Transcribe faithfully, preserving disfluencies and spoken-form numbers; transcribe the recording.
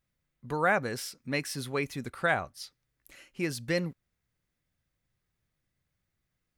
Barabbas makes his way through the crowds. He has been